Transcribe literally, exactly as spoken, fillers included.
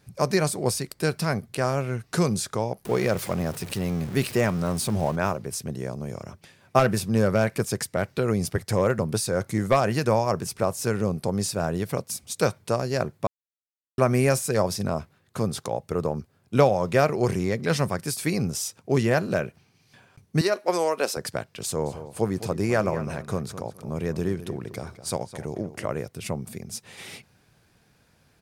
ja, deras åsikter, tankar, kunskap och erfarenheter kring viktiga ämnen som har med arbetsmiljön att göra. Arbetsmiljöverkets experter och inspektörer, de besöker ju varje dag arbetsplatser runt om i Sverige för att stötta, hjälpa, dela med sig av sina kunskaper och de lagar och regler som faktiskt finns och gäller. Med hjälp av några av dessa experter så, så får vi ta del av den här kunskapen och reder ut olika saker och oklarheter som finns.